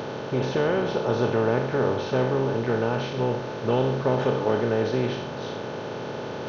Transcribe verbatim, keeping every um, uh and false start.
He serves as a director of several international non-profit organizations.